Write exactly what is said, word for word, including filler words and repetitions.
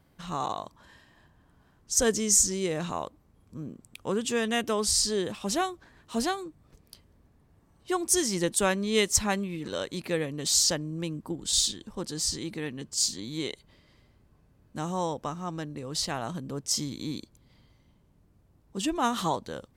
好，设计师也好，嗯，我就觉得那都是好像好像用自己的专业参与了一个人的生命故事，或者是一个人的职业，然后帮他们留下了很多记忆，我觉得蛮好的。